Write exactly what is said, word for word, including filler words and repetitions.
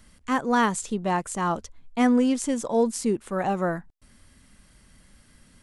At last he backs out and leaves his old suit forever.